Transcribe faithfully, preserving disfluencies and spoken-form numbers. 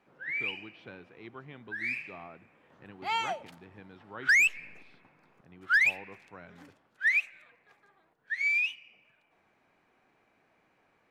fulfilled, which says, Abraham believed God, and it was reckoned to him as righteousness, and he was called a friend